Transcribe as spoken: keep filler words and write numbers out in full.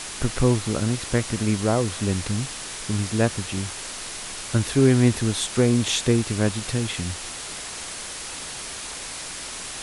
proposal unexpectedly roused Linton from his lethargy, and threw him into a strange state of agitation.